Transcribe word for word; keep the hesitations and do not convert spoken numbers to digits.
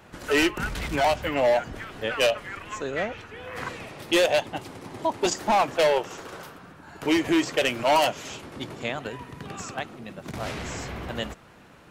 Are you laughing or? Yeah. yeah. See that? Yeah. Just can't tell if we, who's getting knifed. He counted, and smacked him in the face, and then